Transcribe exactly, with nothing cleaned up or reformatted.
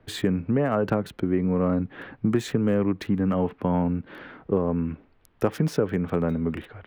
bisschen mehr Alltagsbewegung rein, ein bisschen mehr Routinen aufbauen. Ähm, da findest du auf jeden Fall deine Möglichkeit.